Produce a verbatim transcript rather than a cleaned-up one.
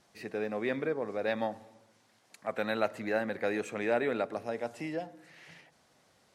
El siete de noviembre volveremos a tener la actividad de Mercadillo Solidario en la Plaza de Castilla.